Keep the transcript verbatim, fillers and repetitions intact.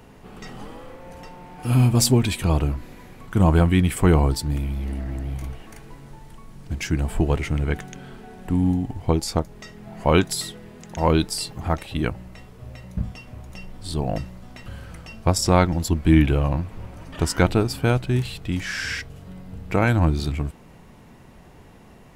Äh, was wollte ich gerade? Genau, wir haben wenig Feuerholz. Mein schöner Vorrat ist schon wieder weg. Du, Holzhack. Holz. Holz. Hack hier. So. Was sagen unsere Bilder? Das Gatter ist fertig. Die Steinhäuser sind schon